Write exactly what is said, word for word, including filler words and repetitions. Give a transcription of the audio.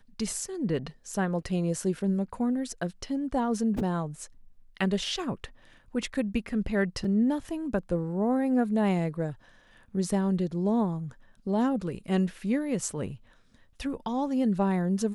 descended simultaneously from the corners of ten thousand mouths, and a shout, which could be compared to nothing but the roaring of Niagara, resounded long, loudly, and furiously through all the environs of